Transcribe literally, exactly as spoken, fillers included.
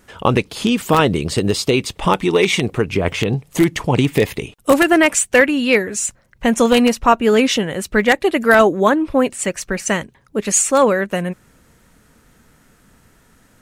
on the key findings in the state's population projection through twenty fifty. Over the next thirty years, Pennsylvania's population is projected to grow one point six percent, which is slower than in